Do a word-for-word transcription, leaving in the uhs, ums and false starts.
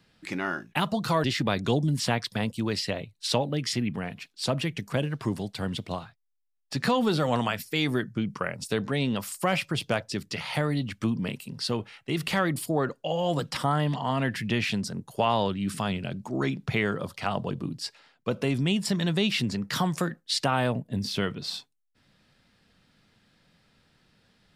can earn. Apple Card issued by Goldman Sachs Bank U S A, Salt Lake City branch. Subject to credit approval. Terms apply. Tecovas are one of my favorite boot brands. They're bringing a fresh perspective to heritage boot making. So they've carried forward all the time-honored traditions and quality you find in a great pair of cowboy boots. But they've made some innovations in comfort, style, and service.